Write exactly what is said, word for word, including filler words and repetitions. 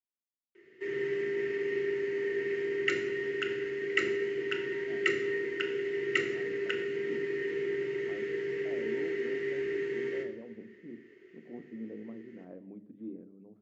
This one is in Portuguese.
conseguindo imaginar, é muito dinheiro. Não